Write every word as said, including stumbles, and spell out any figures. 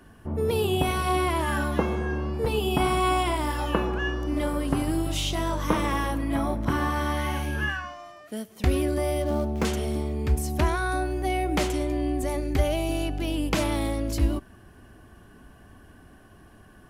Meow, meow, no, you shall have no pie. The three little kittens found their mittens and they began to